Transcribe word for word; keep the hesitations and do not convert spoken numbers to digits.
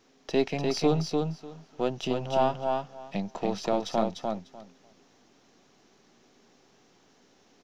Tay Kheng Soon, Wen Jinhua, and Koh Seow Chuan.